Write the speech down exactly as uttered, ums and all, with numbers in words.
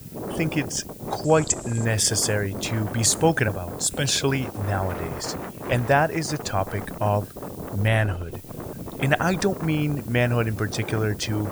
think it's quite necessary to be spoken about, especially nowadays. And that is the topic of manhood. And I don't mean manhood in particular to